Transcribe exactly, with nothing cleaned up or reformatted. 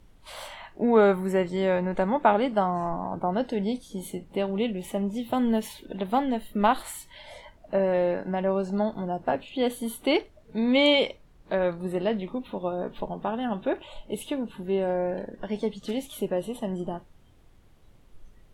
où euh, vous aviez euh, notamment parlé d'un, d'un atelier qui s'est déroulé le samedi vingt-neuf, le vingt-neuf mars. Euh, malheureusement, on n'a pas pu y assister, mais euh, vous êtes là du coup pour, euh, pour en parler un peu. Est-ce que vous pouvez euh, récapituler ce qui s'est passé samedi dernier ?